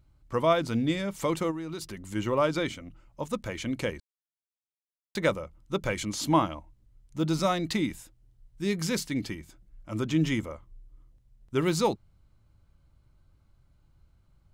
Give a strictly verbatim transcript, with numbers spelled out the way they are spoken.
provides a near photorealistic visualization of the patient case. Together, the patient's smile, the designed teeth, the existing teeth, and the gingiva. The result